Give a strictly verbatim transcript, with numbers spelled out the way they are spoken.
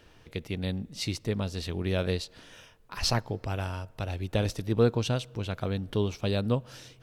que tienen sistemas de seguridades a saco para, para evitar este tipo de cosas, pues acaben todos fallando